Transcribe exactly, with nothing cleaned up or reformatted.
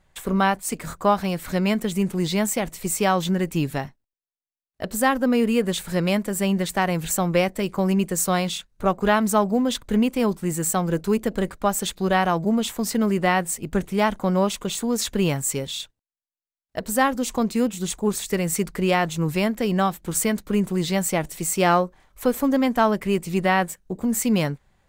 formatos e que recorrem a ferramentas de inteligência artificial generativa. Apesar da maioria das ferramentas ainda estar em versão beta e com limitações, procuramos algumas que permitem a utilização gratuita para que possa explorar algumas funcionalidades e partilhar connosco as suas experiências. Apesar dos conteúdos dos cursos terem sido criados noventa e nove por cento por inteligência artificial, foi fundamental a criatividade, o conhecimento